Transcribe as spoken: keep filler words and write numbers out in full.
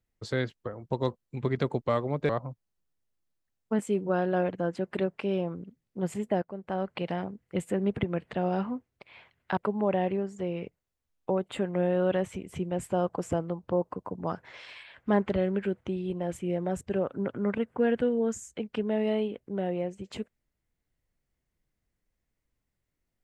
Entonces, pues un poco, un poquito ocupado. ¿Cómo te va? Pues igual, la verdad, yo creo que, mm, no sé si te había contado que era, este es mi primer trabajo. Hay como horarios de ocho, nueve horas y sí me ha estado costando un poco como a mantener mis rutinas y demás, pero no, no recuerdo vos en qué me había, di- me habías dicho